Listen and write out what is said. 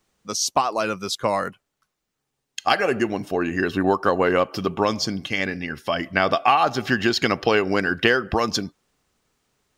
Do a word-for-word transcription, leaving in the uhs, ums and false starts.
the spotlight of this card. I got a good one for you here as we work our way up to the Brunson Cannonier fight. Now, the odds, if you're just going to play a winner, Derek Brunson